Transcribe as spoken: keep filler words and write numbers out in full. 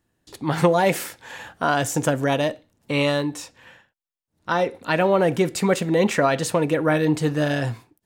my life uh, since I've read it. And I I don't want to give too much of an intro. I just want to get right into the